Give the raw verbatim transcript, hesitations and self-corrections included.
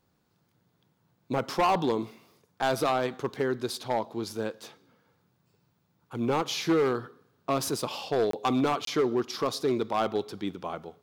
My problem as I prepared this talk was that I'm not sure us as a whole, I'm not sure we're trusting the Bible to be the Bible.